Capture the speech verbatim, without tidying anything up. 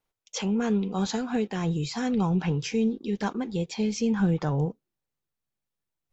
請問我想去大嶼山昂坪村要搭乜嘢車先去到